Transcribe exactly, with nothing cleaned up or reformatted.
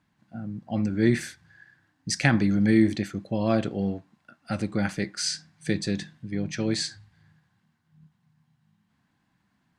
um, on the roof. This can be removed if required, or other graphics fitted of your choice.